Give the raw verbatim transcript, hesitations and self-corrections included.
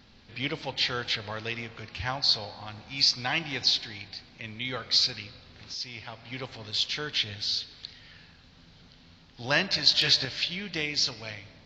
Beautiful church of Our Lady of Good Counsel on East ninetieth Street in New York City. You can see how beautiful this church is. Lent is just a few days away.